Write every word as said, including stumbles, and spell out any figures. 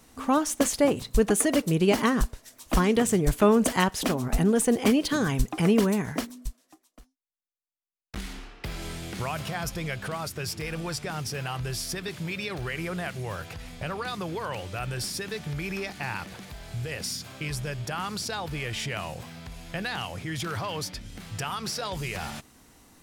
Cross the state with the Civic Media app. Find us in your phone's app store and listen anytime, anywhere. Broadcasting across the state of Wisconsin on the Civic Media Radio Network and around the world on the Civic Media app. This is the Dom Salvia Show. And now, here's your host, Dom Salvia.